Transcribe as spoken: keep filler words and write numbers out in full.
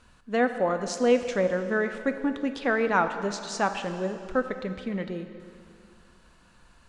Therefore, the slave trader very frequently carried out this deception with perfect impunity.